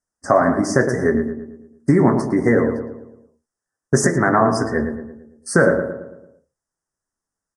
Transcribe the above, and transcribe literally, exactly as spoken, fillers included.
time he said to him, "Do you want to be healed?" The sick man answered him, "Sir,